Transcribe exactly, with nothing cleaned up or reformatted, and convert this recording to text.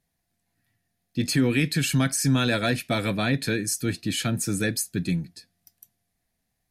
Die theoretisch maximal erreichbare Weite ist durch die Schanze selbst bedingt.